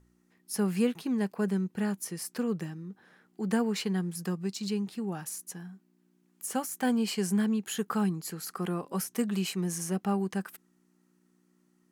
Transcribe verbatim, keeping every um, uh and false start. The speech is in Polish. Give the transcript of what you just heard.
co wielkim nakładem pracy, z trudem udało się nam zdobyć dzięki łasce. Co stanie się z nami przy końcu, skoro ostygliśmy z zapału tak